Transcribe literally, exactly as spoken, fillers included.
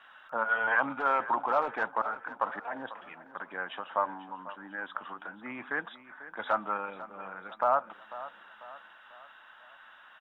Eh, hem de procurar que per, que per fi d'any estiguin, perquè això es fa amb uns diners que surten dir fets, que s'han de, de gastar.